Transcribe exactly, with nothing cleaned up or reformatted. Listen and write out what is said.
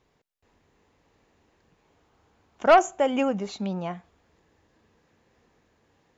просто любишь меня